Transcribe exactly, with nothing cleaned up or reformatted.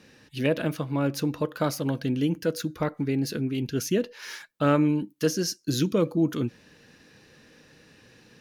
Ich werde einfach mal zum Podcast auch noch den Link dazu packen, wen es irgendwie interessiert. Ähm, das ist super gut und